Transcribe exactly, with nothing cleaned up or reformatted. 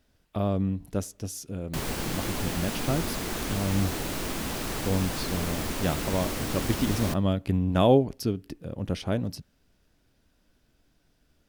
Ähm, das das ähm, mache ich mit Match-Types. Ähm, und äh, ja, aber ich glaube, wichtig ist noch einmal genau zu äh, unterscheiden und zu